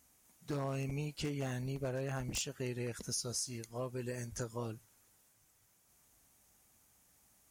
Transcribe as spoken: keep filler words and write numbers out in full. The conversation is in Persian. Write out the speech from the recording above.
دائمی که یعنی برای همیشه غیر اختصاصی، قابل انتقال